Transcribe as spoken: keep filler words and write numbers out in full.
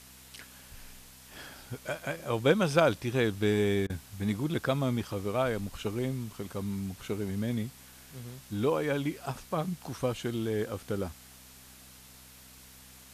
הרבה מזל, תראה, בניגוד לכמה מחבריי המוכשרים, חלקם מוכשרים ממני, לא היה לי אף פעם תקופה של אבטלה.